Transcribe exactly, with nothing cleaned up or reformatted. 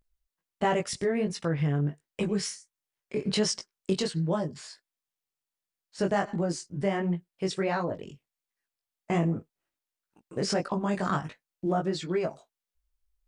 that experience for him, it was, it just, it just was. So that was then his reality. And it's like, oh my God, love is real.